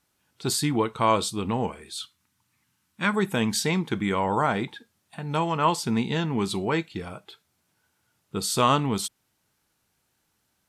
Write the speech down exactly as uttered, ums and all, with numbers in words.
to see what caused the noise. Everything seemed to be all right, and no one else in the inn was awake yet. The sun was